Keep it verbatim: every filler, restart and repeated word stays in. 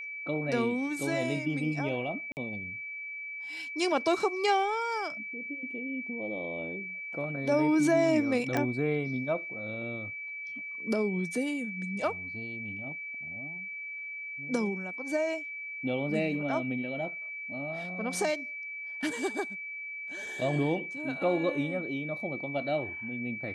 Câu này Đấu câu này lên dê tivi mình nhiều lắm rồi. Nhưng mà tôi không nhớ. Thế thì thế thì thua rồi. Câu này lên Đầu tivi dê nhiều. mình ốc. Đầu dê mình ốc. Ờ. Đầu dê mình ốc. Đầu dê mình ốc. Đó. Đầu là con dê, Nhiều con dê mình là nhưng con mà ốc. mình là con ốc. Con ốc Đó. sên. Không đúng. Trời Câu gợi ý nhá, ơi. gợi ý nó không phải con vật đâu. Mình mình phải